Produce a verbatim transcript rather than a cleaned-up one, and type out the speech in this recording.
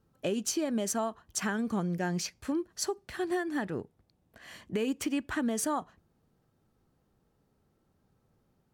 에이치엠에서 장건강식품 속 편한 하루, 네이트리팜에서